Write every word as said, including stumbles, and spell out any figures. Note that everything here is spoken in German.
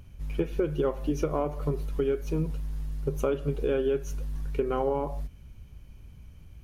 Griffe, die auf diese Art konstruiert sind, bezeichnet er jetzt genauer